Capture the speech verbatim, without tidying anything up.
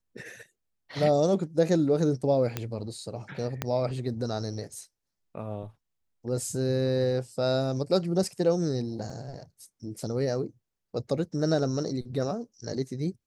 لا انا كنت داخل واخد انطباع وحش برضه الصراحه، كنت واخد انطباع وحش جدا عن الناس. اه. بس آه، فما طلعتش بناس كتير قوي من ال- الثانويه قوي. فاضطريت ان انا لما انقل الجامعه نقلتي دي